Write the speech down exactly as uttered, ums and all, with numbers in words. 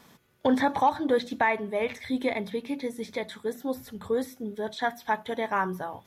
Unterbrochen durch die beiden Weltkriege entwickelte sich der Tourismus zum größten Wirtschaftsfaktor der Ramsau.